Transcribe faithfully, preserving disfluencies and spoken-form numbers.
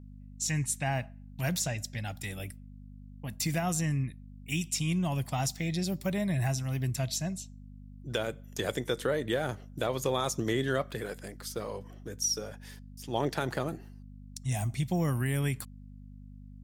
since that website's been updated. Like, what, two thousand eighteen, all the class pages were put in and it hasn't really been touched since? That yeah, I think that's right. Yeah, that was the last major update, I think. So it's uh, it's a long time coming. Yeah, and people were really